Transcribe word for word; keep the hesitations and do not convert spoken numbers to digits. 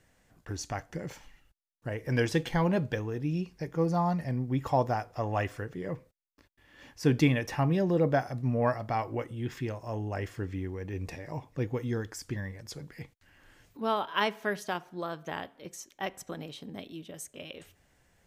perspective, right? And there's accountability that goes on, and we call that a life review. So Dana, tell me a little bit more about what you feel a life review would entail, like what your experience would be. Well, I first off love that ex- explanation that you just gave.